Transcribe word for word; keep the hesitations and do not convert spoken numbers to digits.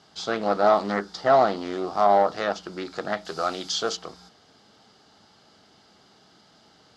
singlet out and they're telling you how it has to be connected on each system.